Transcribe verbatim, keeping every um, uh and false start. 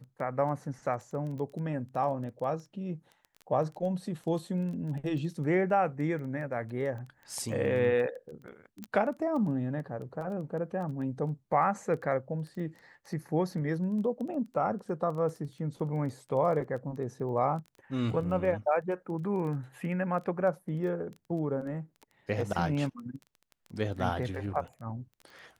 para dar uma sensação documental, né? Quase que quase como se fosse um, um registro verdadeiro, né, da guerra. Sim. É, o cara tem a manha, né, cara? O cara, o cara tem a manha. Então passa, cara, como se, se fosse mesmo um documentário que você estava assistindo sobre uma história que aconteceu lá, uhum. quando na verdade é tudo cinematografia pura, né? Verdade. É cinema, né? Verdade, viu?